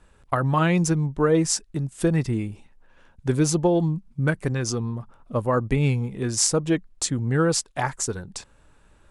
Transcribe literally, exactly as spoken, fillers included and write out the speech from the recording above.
Our minds embrace infinity. The visible mechanism of our being is subject to merest accident.